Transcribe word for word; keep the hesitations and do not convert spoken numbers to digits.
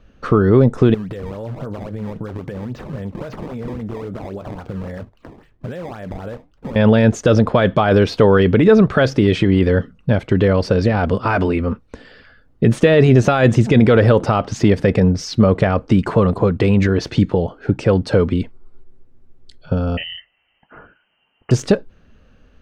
crew, including Dale, arriving at Riverbend and questioning Aaron and Gabe about what happened there. And they lie about it. And Lance doesn't quite buy their story, but he doesn't press the issue either after Daryl says, yeah, I, be- I believe him. Instead, he decides he's going to go to Hilltop to see if they can smoke out the quote-unquote dangerous people who killed Toby. Uh, does, to-